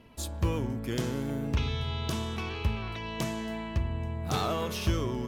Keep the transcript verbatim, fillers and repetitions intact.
spoken. I'll show